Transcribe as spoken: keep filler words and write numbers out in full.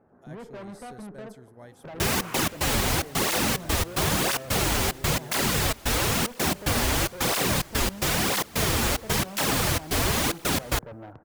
Actually, Spencer's wife's